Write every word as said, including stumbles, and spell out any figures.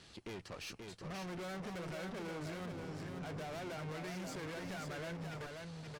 ارتاح شد. من امیدوارم که بالاخره تلویزیون حداقل در مورد این سریال که عملاً